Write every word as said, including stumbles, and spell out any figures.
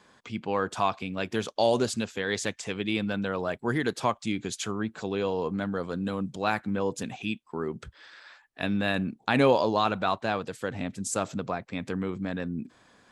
people are talking, like there's all this nefarious activity, and then they're like, we're here to talk to you because Tariq Khalil, a member of a known black militant hate group. And then I know a lot about that with the Fred Hampton stuff and the Black Panther movement, and